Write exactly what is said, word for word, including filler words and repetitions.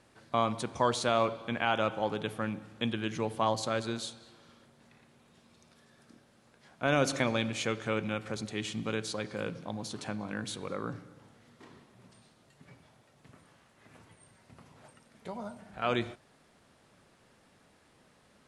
um, to parse out and add up all the different individual file sizes. I know it's kind of lame to show code in a presentation, but it's like a, almost a ten-liner, so whatever. Go on. Howdy.